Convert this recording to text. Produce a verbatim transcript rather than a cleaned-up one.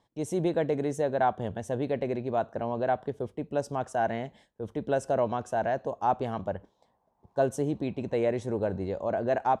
किसी भी कैटेगरी से अगर आप हैं, मैं सभी कैटेगरी की बात कर रहा हूँ, अगर आपके फिफ्टी प्लस मार्क्स आ रहे हैं, फिफ्टी प्लस का रॉ मार्क्स आ रहा है, तो आप यहाँ पर कल से ही पीटी की तैयारी शुरू कर दीजिए। और अगर आप